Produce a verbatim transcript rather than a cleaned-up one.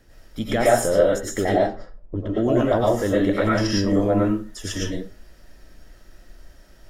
Die Gasse ist glatt und ohne auffällige Anschnürungen zwischen den